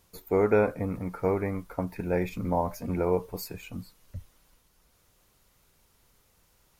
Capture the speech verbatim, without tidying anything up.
Further in encoding cantillation marks in lower positions.